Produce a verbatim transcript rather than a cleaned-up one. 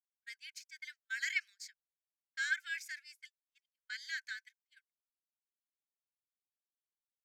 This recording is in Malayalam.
പ്രതീക്ഷിച്ചതിലും വളരെ മോശം. കാർ വാഷ് സർവീസിൽ എനിക്ക് വല്ലാത്ത അതൃപ്തിയുണ്ട്.